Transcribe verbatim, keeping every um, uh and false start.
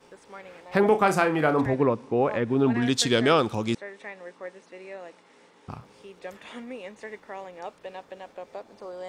행복한 삶이라는 복을 얻고 애군을 물리치려면 거기 아.